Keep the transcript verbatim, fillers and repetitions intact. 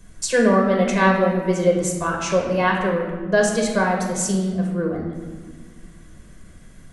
Mister Norman, a traveler who visited the spot shortly afterward, thus describes the scene of ruin.